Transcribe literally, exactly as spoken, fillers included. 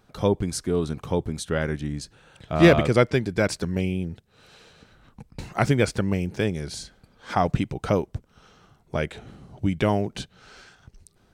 coping skills and coping strategies. Uh, yeah, because I think that that's the main. I think that's the main thing is how people cope. Like we don't.